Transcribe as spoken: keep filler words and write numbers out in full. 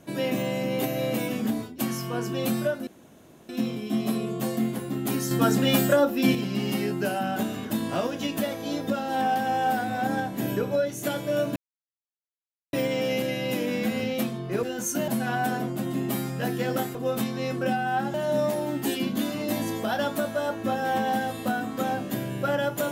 bem, isso faz bem pra mim, isso faz bem pra vida. Aonde quer que vá, eu vou estar também. Eu cansar daquela, vou me lembrar onde diz para papapá.